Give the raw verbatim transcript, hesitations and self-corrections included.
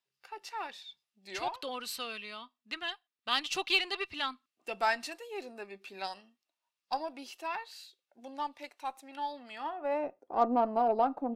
kaçar diyor. Çok doğru söylüyor, değil mi? Bence çok yerinde bir plan. Ya bence de yerinde bir plan. Ama Bihter bundan pek tatmin olmuyor ve Adnan'la olan